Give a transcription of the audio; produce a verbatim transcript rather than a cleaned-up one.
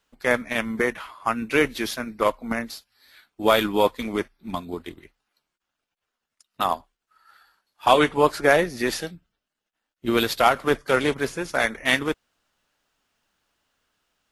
can embed one hundred JSON documents while working with MongoDB. Now, how it works, guys? JSON, you will start with curly braces and end with